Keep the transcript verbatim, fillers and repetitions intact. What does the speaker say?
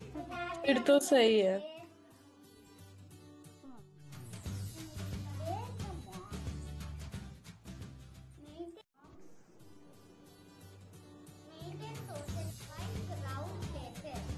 फिर तो सही है। Maintain social. Why crowd cafe?